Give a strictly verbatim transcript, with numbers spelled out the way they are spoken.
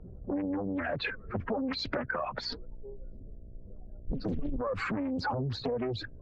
No match for former Spec Ops. To leave our friends, homesteaders,